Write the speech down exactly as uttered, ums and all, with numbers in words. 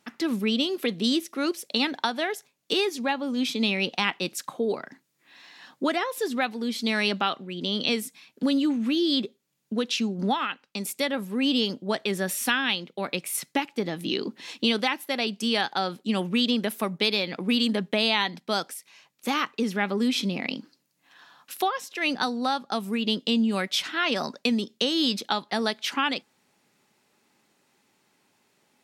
Active reading for these groups and others is revolutionary at its core. What else is revolutionary about reading is when you read what you want instead of reading what is assigned or expected of you. You know, that's that idea of, you know, reading the forbidden, reading the banned books. That is revolutionary. Fostering a love of reading in your child in the age of electronic